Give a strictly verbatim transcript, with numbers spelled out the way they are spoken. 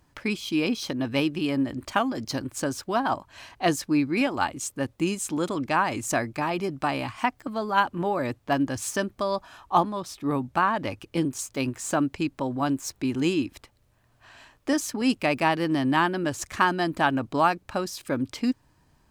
appreciation of avian intelligence as well, as we realize that these little guys are guided by a heck of a lot more than the simple, almost robotic instincts some people once believed. This week I got an anonymous comment on a blog post from two